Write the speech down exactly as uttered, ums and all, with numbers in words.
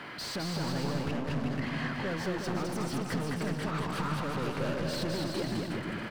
生活的一个平衡，或者是找到自己可以更发发挥的一个实力点。